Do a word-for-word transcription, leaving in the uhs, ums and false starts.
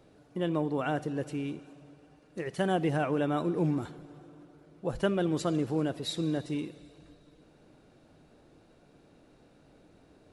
من الموضوعات التي اعتنى بها علماء الأمة واهتم المصنفون في السنة